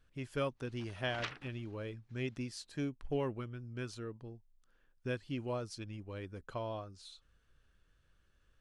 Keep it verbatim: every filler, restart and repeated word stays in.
He felt that he had, anyway, made these two poor women miserable, that he was, anyway, the cause.